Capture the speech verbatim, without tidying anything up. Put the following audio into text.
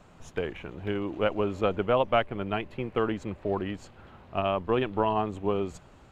station, who that was uh, developed back in the nineteen thirties and forties. Uh, Brilliant Bronze was